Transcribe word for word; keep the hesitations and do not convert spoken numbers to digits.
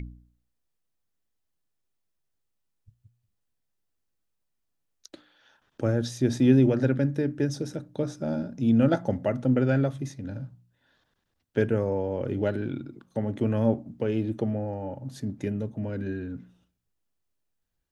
Puede haber sido así. Yo igual de repente pienso esas cosas y no las comparto en verdad en la oficina, pero igual como que uno puede ir como sintiendo como el,